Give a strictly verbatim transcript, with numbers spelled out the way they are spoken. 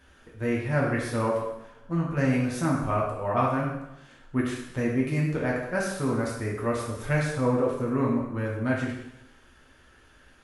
They have resolved on playing some part or other, which they begin to act as soon as they cross the threshold of the room where the magic